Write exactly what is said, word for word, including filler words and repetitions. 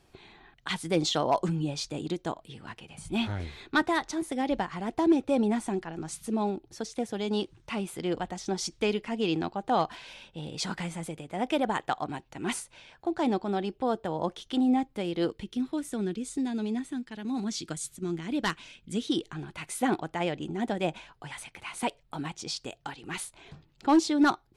発電所を運営しているというわけですね、はい、またチャンスがあれば改めて皆さんからの質問、そしてそれに対する私の知っている限りのことを、えー、紹介させていただければと思ってます。今回のこのリポートをお聞きになっている北京放送のリスナーの皆さんからももしご質問があれば、ぜひあのたくさんお便りなどでお寄せください。お待ちしております。今週の